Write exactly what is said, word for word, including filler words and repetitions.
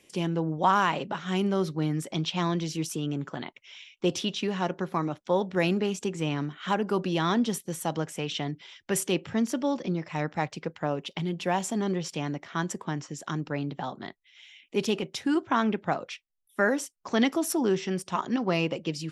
understand the why behind those wins and challenges you're seeing in clinic. They teach you how to perform a full brain-based exam, how to go beyond just the subluxation, but stay principled in your chiropractic approach and address and understand the consequences on brain development. They take a two-pronged approach. First, clinical solutions taught in a way that gives you